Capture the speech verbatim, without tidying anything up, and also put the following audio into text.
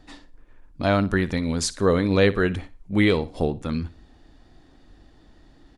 My own breathing was growing labored. We'll hold them.